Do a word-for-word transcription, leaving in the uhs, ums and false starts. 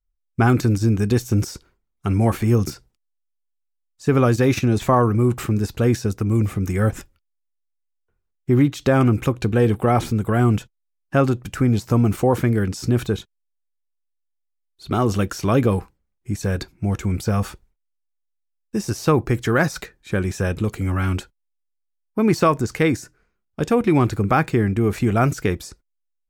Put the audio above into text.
Mountains in the distance, and more fields. Civilization as far removed from this place as the moon from the earth. He reached down and plucked a blade of grass from the ground, held it between his thumb and forefinger and sniffed it. "Smells like Sligo," he said, more to himself. "This is so picturesque," Shelley said, looking around. "When we solve this case, I totally want to come back here and do a few landscapes.